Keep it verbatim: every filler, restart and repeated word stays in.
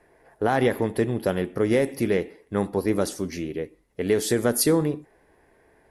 L'aria contenuta nel proiettile non poteva sfuggire, e le osservazioni